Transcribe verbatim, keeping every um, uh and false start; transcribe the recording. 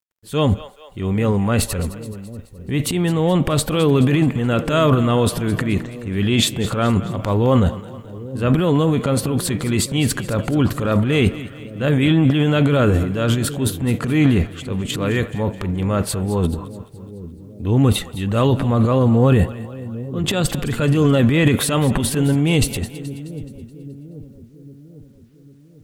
и умелым мастером. Ведь именно он построил лабиринт Минотавра на острове Крит и величественный храм Аполлона, изобрел новые конструкции колесниц, катапульт, кораблей, да вилен для винограда и даже искусственные крылья, чтобы человек мог подниматься в воздух. Думать, Дедалу помогало море. Он часто приходил на берег в самом пустынном месте.